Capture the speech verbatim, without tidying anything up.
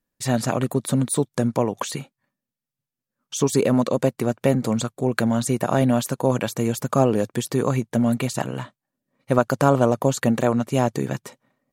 Isänsä oli kutsunut Sutten poluksi. Susiemot opettivat pentunsa kulkemaan siitä ainoasta kohdasta, josta kalliot pystyi ohittamaan kesällä. Ja vaikka talvella kosken reunat jäätyivät,